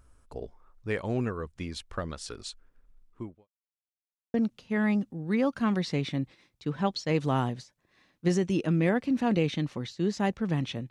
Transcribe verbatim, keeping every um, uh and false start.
the owner of these premises, who been caring, real conversation to help save lives. Visit the American Foundation for Suicide Prevention